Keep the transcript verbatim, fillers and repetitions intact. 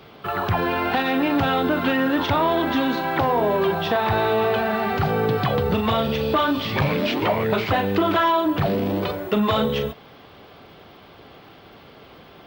Hanging round the village hall just for a chat. The Munch Bunch has settled down. The Munch